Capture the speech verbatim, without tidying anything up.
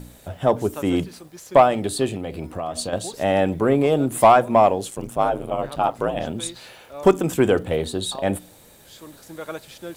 help with the buying decision-making process and bring in five models from five of our top brands, put them through their paces, and